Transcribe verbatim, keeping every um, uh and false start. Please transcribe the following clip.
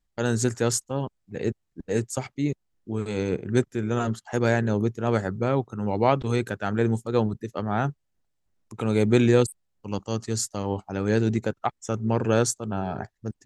فانا نزلت يا اسطى، لقيت لقيت صاحبي والبنت اللي انا مصاحبها يعني، او البنت اللي انا بحبها، وكانوا مع بعض، وهي كانت عامله لي مفاجاه ومتفقه معاه، وكانوا جايبين لي يا اسطى شوكولاتات يا اسطى وحلويات، ودي كانت احسن مره يا اسطى انا احتفلت